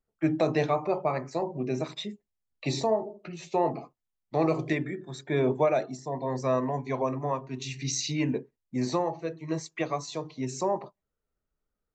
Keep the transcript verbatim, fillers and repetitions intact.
que tu as des rappeurs, par exemple, ou des artistes qui sont plus sombres dans leur début parce que, voilà, ils sont dans un environnement un peu difficile. Ils ont en fait une inspiration qui est sombre.